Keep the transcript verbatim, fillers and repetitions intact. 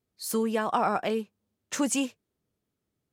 苏幺二二 A 出击。